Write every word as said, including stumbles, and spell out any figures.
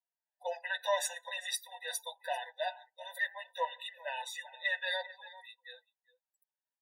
Completò i suoi primi studi a Stoccarda, dove frequentò il Gymnasium Eberhard Ludwig.